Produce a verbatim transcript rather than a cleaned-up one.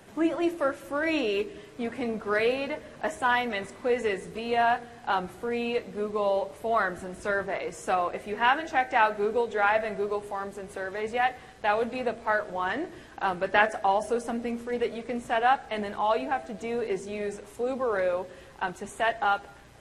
Completely for free, you can grade assignments, quizzes via um, free Google Forms and surveys. So if you haven't checked out Google Drive and Google Forms and surveys yet, that would be the part one. Um, but that's also something free that you can set up. And then all you have to do is use Flubaroo um, to set up